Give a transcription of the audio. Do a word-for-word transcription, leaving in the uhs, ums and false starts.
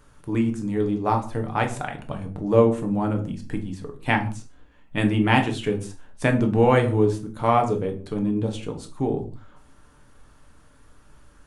Leeds nearly lost her eyesight by a blow from one of these piggies or cats, and the magistrates sent the boy who was the cause of it to an industrial school.